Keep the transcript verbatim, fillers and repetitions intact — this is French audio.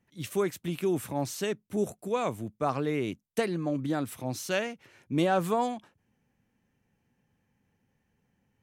Il faut expliquer aux Français pourquoi vous parlez tellement bien le français, mais avant...